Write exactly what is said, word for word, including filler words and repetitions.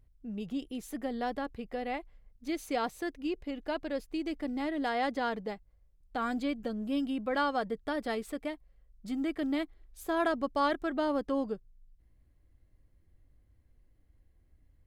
मिगी इस गल्ला दा फिकर ऐ जे सियासत गी फिरकापरस्ती दे कन्नै रलाया जा'रदा ऐ तां जे दंगें गी बढ़ावा दित्ता जाई सकै जिं'दे कन्नै साढ़ा बपार प्रभावत होग।